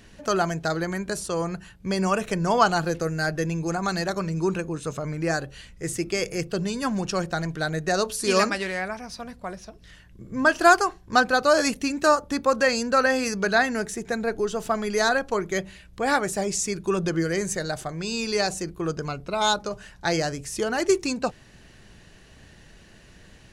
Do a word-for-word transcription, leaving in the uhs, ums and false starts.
Lamentablemente son menores que no van a retornar de ninguna manera con ningún recurso familiar. Así que estos niños, muchos están en planes de adopción. ¿Y la mayoría de las razones cuáles son? Maltrato, maltrato de distintos tipos de índoles, y, ¿verdad? Y no existen recursos familiares porque pues a veces hay círculos de violencia en la familia, círculos de maltrato, hay adicción, hay distintos